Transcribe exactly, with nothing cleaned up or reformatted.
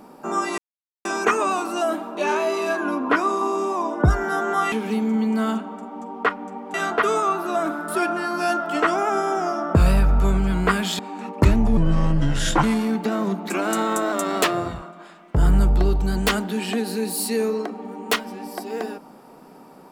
Она плотно на душе засела.